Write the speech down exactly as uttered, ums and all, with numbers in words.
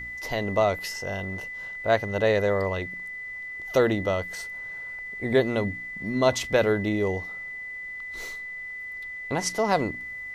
ten bucks, and back in the day they were like thirty bucks. You're getting a much better deal. And I still haven't